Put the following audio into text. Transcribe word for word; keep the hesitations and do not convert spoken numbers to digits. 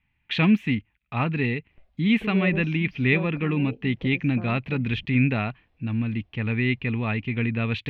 ಕ್ಷಮಿಸಿ, ಆದರೆ ಈ ಸಮಯದಲ್ಲಿ ಫ್ಲೇವರ್ಗಳು ಮತ್ತು ಕೇಕ್ನ ಗಾತ್ರ ದೃಷ್ಟಿಯಿಂದ ನಮ್ಮಲ್ಲಿ ಕೆಲವೇ ಕೆಲವು ಆಯ್ಕೆಗಳಿದಾವಷ್ಟೇ.